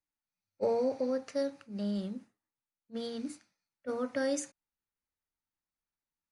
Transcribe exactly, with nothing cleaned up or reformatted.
O'odham name means tortoise.